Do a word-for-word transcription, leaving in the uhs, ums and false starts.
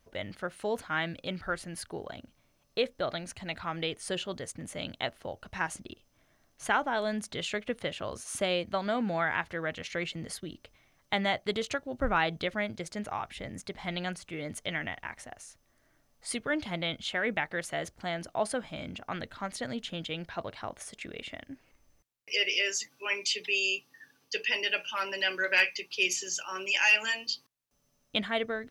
open for full-time in-person schooling, if buildings can accommodate social distancing at full capacity. South Island's district officials say they'll know more after registration this week, and that the district will provide different distance options depending on students' internet access. Superintendent Sherry Becker says plans also hinge on the constantly changing public health situation. It is going to be dependent upon the number of active cases on the island. In Heidelberg,